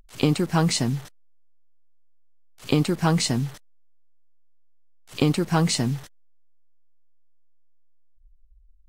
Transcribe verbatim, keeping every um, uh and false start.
Interpunction. Interpunction. Interpunction.